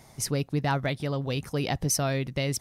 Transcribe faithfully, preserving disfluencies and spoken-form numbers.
This week with our regular weekly episode, there's